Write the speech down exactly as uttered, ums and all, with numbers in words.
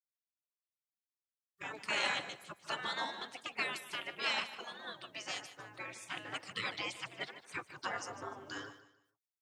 Kanka yani çok zaman olmadı ki görüşseli bir ay falan oldu. Biz en son görüşseli ne kadar değişikleri bitiyor kadar zamanda.